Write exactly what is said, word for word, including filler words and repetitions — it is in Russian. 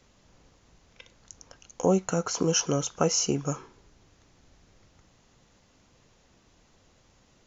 ой как смешно спасибо